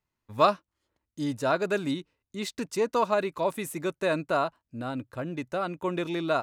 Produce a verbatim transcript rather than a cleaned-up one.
ವಾಹ್! ಈ ಜಾಗದಲ್ಲಿ ಇಷ್ಟ್ ಚೇತೋಹಾರಿ ಕಾಫಿ ಸಿಗುತ್ತೆ ಅಂತ ನಾನ್ ಖಂಡಿತ ಅನ್ಕೊಂಡಿರ್ಲಿಲ್ಲ.